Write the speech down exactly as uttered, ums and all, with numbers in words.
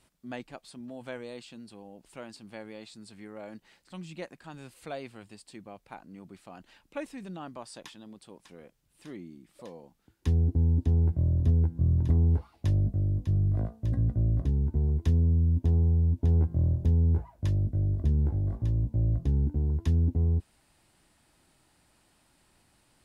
make up some more variations or throw in some variations of your own. As long as you get the kind of the flavour of this two bar pattern, you'll be fine. Play through the nine bar section and we'll talk through it. Three, four.